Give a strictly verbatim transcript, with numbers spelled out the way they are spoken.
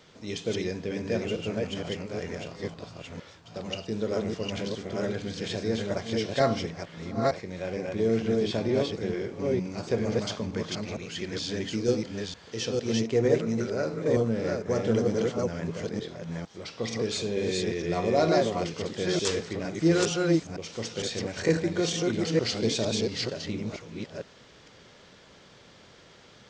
Y esto evidentemente a nosotros nos afecta y nos afecta. Estamos haciendo las reformas estructurales necesarias para que eso cambie. Para generar empleo es necesario eh, hacernos más competitivos. Y en ese sentido, eso tiene que ver con eh, cuatro elementos fundamentales. Los costes eh, laborales, los costes eh, financieros, los costes energéticos y los costes administrativos.